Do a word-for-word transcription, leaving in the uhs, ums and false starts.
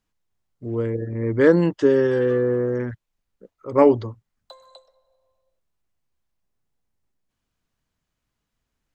وبنت آه، روضة.